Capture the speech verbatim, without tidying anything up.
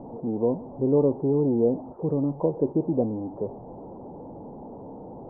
Le loro teorie furono accolte tiepidamente.